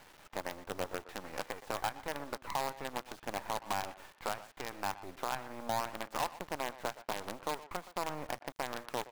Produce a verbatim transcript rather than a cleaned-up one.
getting delivered to me. Okay, so I'm getting the collagen, which is going to help my dry skin not be dry anymore, and it's also going to address my wrinkles. Personally, I think my wrinkles